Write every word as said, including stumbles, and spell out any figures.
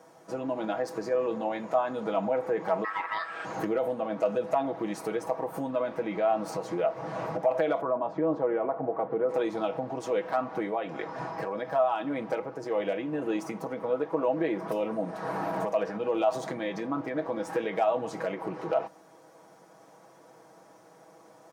Es un homenaje especial a los noventa años de la muerte de Carlos, figura fundamental del tango cuya historia está profundamente ligada a nuestra ciudad. Como parte de la programación se abrirá la convocatoria al tradicional concurso de canto y baile, que reúne cada año a intérpretes y bailarines de distintos rincones de Colombia y de todo el mundo, fortaleciendo los lazos que Medellín mantiene con este legado musical y cultural.